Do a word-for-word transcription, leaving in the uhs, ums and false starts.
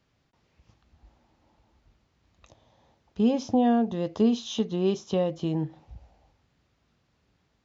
песня две тысячи двести один